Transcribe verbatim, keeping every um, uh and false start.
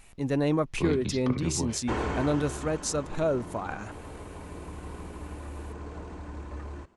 in the name of purity and decency, and under threats of hellfire.